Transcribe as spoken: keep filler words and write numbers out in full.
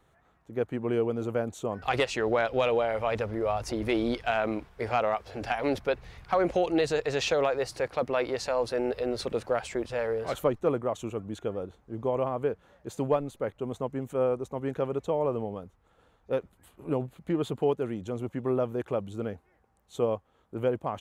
to get people here when there's events on. I guess you're well, well aware of I W R T V. Um, we've had our ups and downs, but how important is a, is a show like this to a club like yourselves in, in the sort of grassroots areas? It's vital that grassroots rugby's covered. You've got to have it. It's the one spectrum that's not being, uh, that's not being covered at all at the moment. Uh, you know, people support their regions, but people love their clubs, don't they? So they're very passionate.